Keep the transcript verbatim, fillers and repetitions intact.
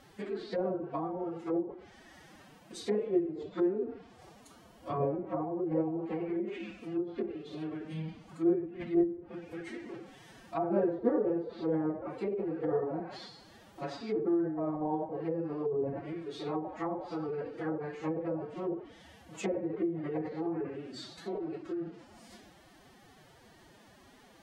People sell and follow and throw, especially if it's true. Uh, you probably have all kinds of issues from those people, so it would be good if you did a treatment. I've had experiments where I've taken the Paramax, I see a bird in my wall that has a little bit of mucus, and I'll drop some of that Paramax right down the throat and check the opinion the next morning, and it's totally clean.